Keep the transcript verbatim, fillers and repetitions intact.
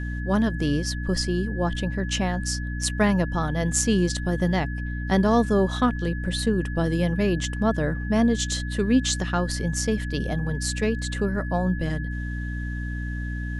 One of these, Pussy, watching her chance, sprang upon and seized by the neck, and although hotly pursued by the enraged mother, managed to reach the house in safety and went straight to her own bed.